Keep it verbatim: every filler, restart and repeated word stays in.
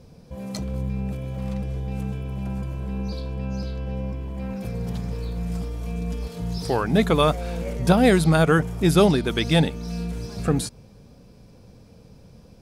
For Nicola, Dyer's matter is only the beginning. From